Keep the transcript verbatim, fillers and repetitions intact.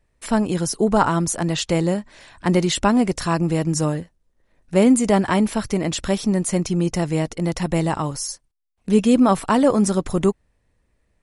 Anfang Ihres Oberarms an der Stelle, an der die Spange getragen werden soll. Wählen Sie dann einfach den entsprechenden Zentimeterwert in der Tabelle aus. Wir geben auf alle unsere Produkte